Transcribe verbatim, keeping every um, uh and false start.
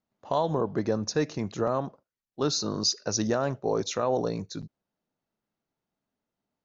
Palmer began taking drum lessons as a young boy traveling to